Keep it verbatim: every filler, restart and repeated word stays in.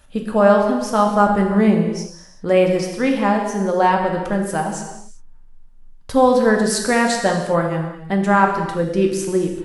He coiled himself up in rings, laid his three heads in the lap of the princess, told her to scratch them for him, and dropped into a deep sleep.